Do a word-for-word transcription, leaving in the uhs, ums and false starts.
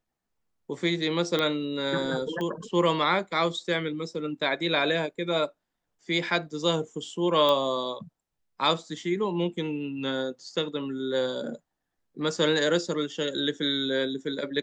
وفي مثلا آه، صور- صورة معاك عاوز تعمل مثلا تعديل عليها كده، في حد ظاهر في الصورة عاوز تشيله، ممكن آه، تستخدم ال- مثلا الإيريسر اللي شا- اللي في ال- اللي في الابليكيشن